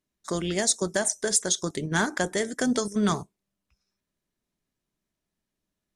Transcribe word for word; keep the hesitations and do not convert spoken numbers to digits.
Σχολεία, σκοντάφτοντας στα σκοτεινά, κατέβηκαν το βουνό.